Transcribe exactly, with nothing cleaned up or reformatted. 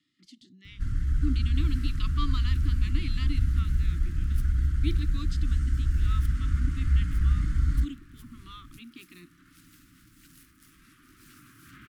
படிச்சுட்டு இருந்தேன் அப்படின்னோடனே உங்களுக்கு அப்பா அம்மாலாம் இருக்காங்கன்னா எல்லாரும் இருக்காங்க அப்படின்னு. வீட்டில் கோச்சிட்டு வந்துட்டீங்களா, நான் கொண்டு போய் விடணுமா, ஊருக்கு போகணுமா அப்படின்னு கேட்குறாரு.